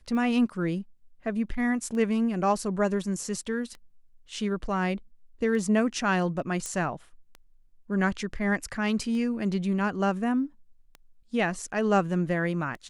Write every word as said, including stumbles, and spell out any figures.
To my inquiry, "Have you parents living and also brothers and sisters?" she replied, "There is no child but myself." "Were not your parents kind to you, and did you not love them?" "Yes, I love them very much."